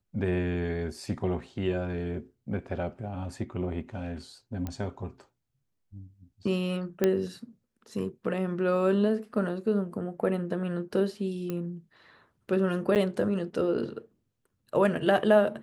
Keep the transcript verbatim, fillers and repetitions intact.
de psicología, de, de terapia psicológica es demasiado corto. Sí, pues sí, por ejemplo, las que conozco son como cuarenta minutos y pues uno en cuarenta minutos, o bueno, la, la,